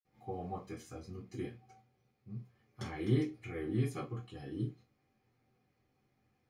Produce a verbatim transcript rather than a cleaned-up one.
cómo te estás nutriendo. Ahí revisa porque ahí